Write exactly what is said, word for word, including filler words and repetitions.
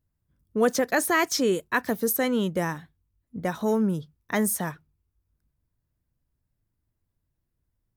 Wace ƙasa ce aka fi sani da Dahomey? Amsa: